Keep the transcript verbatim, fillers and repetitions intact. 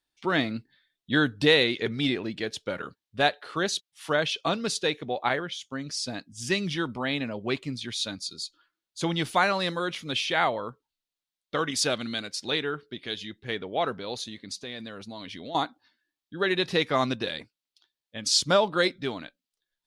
spring, your day immediately gets better. That crisp, fresh, unmistakable Irish Spring scent zings your brain and awakens your senses. So when you finally emerge from the shower, thirty-seven minutes later, because you pay the water bill so you can stay in there as long as you want, you're ready to take on the day and smell great doing it.